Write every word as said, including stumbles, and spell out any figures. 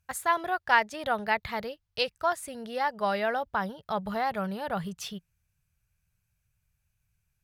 ଆସାମର କାଜିରଙ୍ଗାଠାରେ ଏକଶିଙ୍ଗିଆ ଗୟଳ ପାଇଁ ଅଭୟାରଣ୍ୟ ରହିଛି ।